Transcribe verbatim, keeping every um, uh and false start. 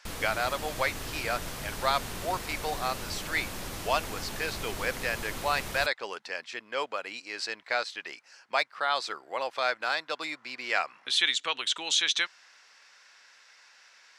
got out of a white Kia and robbed four people on the street. One was pistol whipped and declined medical attention. Nobody is in custody. Mike Krauser, one oh five point nine W B B M. The city's public school system